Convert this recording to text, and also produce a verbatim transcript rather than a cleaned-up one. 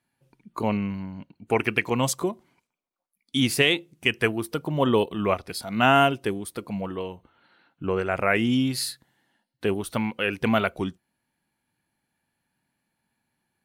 con porque te conozco y sé que te gusta como lo, lo artesanal, te gusta como lo, lo de la raíz, te gusta el tema de la cultura.